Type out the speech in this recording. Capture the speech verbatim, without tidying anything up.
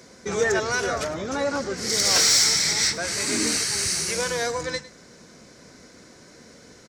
जीवन